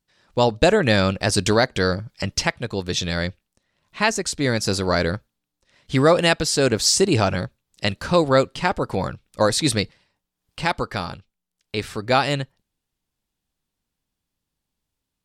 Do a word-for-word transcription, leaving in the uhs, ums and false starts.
While better known as a director and technical visionary, has experience as a writer. He wrote an episode of City Hunter and co-wrote Capricorn, or excuse me, Capricorn, a forgotten